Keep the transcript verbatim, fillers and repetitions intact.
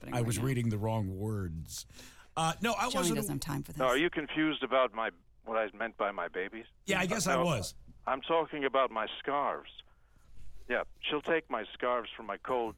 I right was now. reading the wrong words. Uh, no, I Johnny wasn't. doesn't have time for this. No, are you confused about my what I meant by my babies? Yeah, I guess uh, I no, was. I'm talking about my scarves. Yeah, she'll take my scarves for my cold